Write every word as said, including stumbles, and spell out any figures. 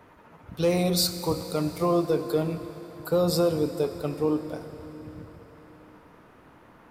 Players could control the gun cursor with the control pad.